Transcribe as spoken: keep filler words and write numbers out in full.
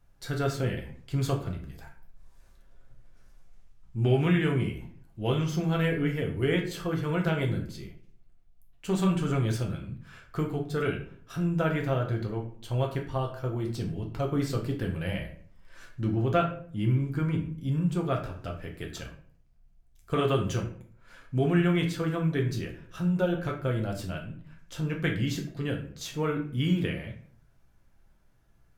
찾아서의 김석헌입니다. 모물룡이 원숭환에 의해 왜 처형을 당했는지 조선 조정에서는 그 곡절을 한 달이 다 되도록 정확히 파악하고 있지 못하고 있었기 때문에 누구보다 임금인 인조가 답답했겠죠. 그러던 중 모물룡이 처형된 지 한 달 가까이나 지난 천육백이십구 년 칠월 이일에